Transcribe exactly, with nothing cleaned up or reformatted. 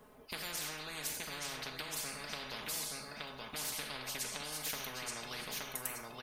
He has released around a dozen albums, mostly on his own Chokorama label.